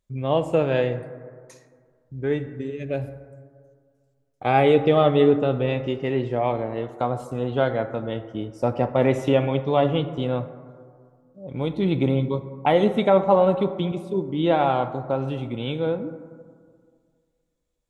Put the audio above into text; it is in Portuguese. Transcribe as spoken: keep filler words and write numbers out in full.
Nossa, velho. Doideira. Aí eu tenho um amigo também aqui que ele joga. Eu ficava assistindo ele jogar também aqui. Só que aparecia muito argentino, muitos gringos. Aí ele ficava falando que o ping subia por causa dos gringos.